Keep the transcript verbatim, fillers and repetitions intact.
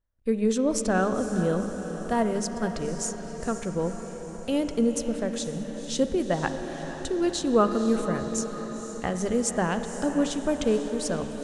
Your usual style of meal, that is plenteous, comfortable, and in its perfection, should be that to which you welcome your friends, as it is that of which you partake yourself.